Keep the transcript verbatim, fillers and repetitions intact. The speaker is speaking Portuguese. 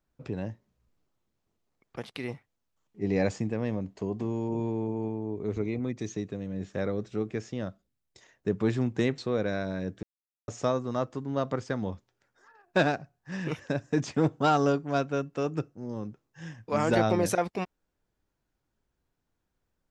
né? Pode crer. Ele era assim também, mano. Todo. Eu joguei muito esse aí também, mas era outro jogo que assim, ó. Depois de um tempo, só era. tu ia Na sala do nada, todo mundo aparecia morto. Tinha um maluco matando todo mundo. O round já Bizarro, né? começava com